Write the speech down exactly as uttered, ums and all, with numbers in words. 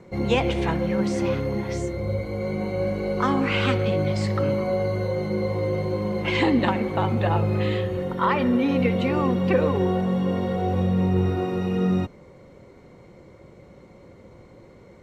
Yet from your sadness, our happiness grew. And I found out I needed you too.